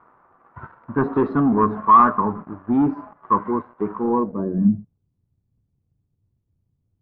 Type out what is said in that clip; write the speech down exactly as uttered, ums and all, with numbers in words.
The station was part of Zee's proposed takeover by Renfe.